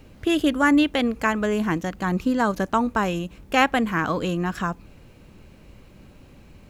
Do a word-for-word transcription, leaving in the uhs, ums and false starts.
พี่คิดว่านี่เป็นการบริหารจัดการที่เราจะต้องไปแก้ปัญหาเอาเองนะครับ